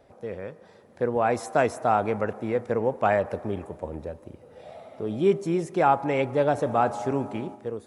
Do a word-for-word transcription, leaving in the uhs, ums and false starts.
है, फिर वो आहिस्ता आहिस्ता आगे बढ़ती है, फिर वो पाया तकमील को पहुंच जाती है। तो ये चीज़ कि आपने एक जगह से बात शुरू की, फिर उस